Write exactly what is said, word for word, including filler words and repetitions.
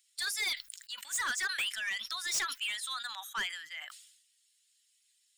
就是也不是好像每个人都是像别人说的那么坏，对不对？